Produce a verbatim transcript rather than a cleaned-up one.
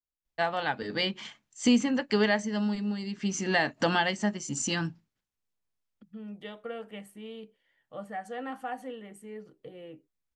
dado a la bebé. Sí, siento que hubiera sido muy, muy difícil a tomar esa decisión. Ujú, yo creo que sí, o sea, suena fácil decir, eh,